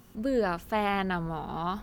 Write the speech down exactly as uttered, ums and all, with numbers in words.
เบื่อแฟนอะหมอ